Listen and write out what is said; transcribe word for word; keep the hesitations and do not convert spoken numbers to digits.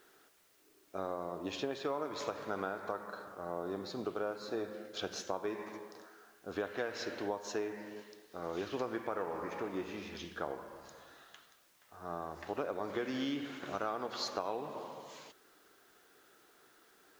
Ještě než si ho ale vyslechneme, tak je myslím dobré si představit, v jaké situaci, jak to tam vypadalo, když to Ježíš říkal. Podle evangelií ráno vstal